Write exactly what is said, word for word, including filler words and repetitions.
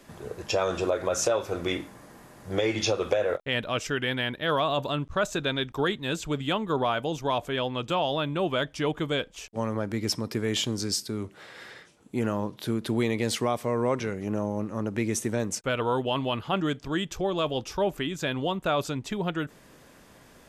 a challenger like myself, and we made each other better. And ushered in an era of unprecedented greatness with younger rivals Rafael Nadal and Novak Djokovic. One of my biggest motivations is to you know, to, to win against Rafa or Roger, you know, on, on the biggest events. Federer won one hundred three tour-level trophies and one thousand two hundred